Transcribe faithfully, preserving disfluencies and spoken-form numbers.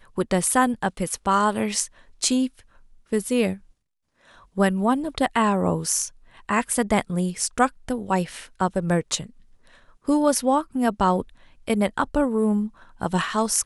with the son of his father's chief vizier. When one of the arrows accidentally struck the wife of a merchant, who was walking about in an upper room of a house